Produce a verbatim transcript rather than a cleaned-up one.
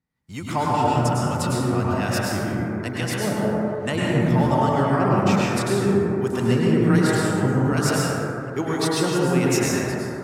You call the What's in Your podcast, and guess what? Now you can call them on your auto insurance too, with the name of Chrysler from Progressive. It works just the way it says.